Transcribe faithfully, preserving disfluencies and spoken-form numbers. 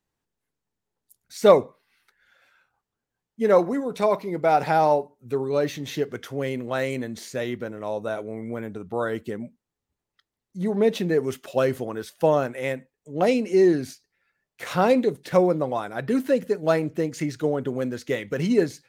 So, you know, we were talking about how the relationship between Lane and Saban and all that when we went into the break, and you mentioned it was playful and it's fun, and Lane is kind of toeing the line. I do think that Lane thinks he's going to win this game, but he is